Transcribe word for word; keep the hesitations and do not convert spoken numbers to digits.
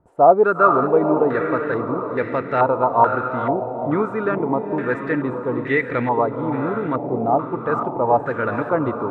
ಸಾವಿರದ ಒಂಬೈನೂರ ಎಪ್ಪತ್ತೈದು ಎಪ್ಪತ್ತಾರರ ಆವೃತ್ತಿಯು ನ್ಯೂಜಿಲೆಂಡ್ ಮತ್ತು ವೆಸ್ಟ್ ಇಂಡೀಸ್ಗಳಿಗೆ ಕ್ರಮವಾಗಿ ಮೂರು ಮತ್ತು ನಾಲ್ಕು ಟೆಸ್ಟ್ ಪ್ರವಾಸಗಳನ್ನು ಕಂಡಿತು.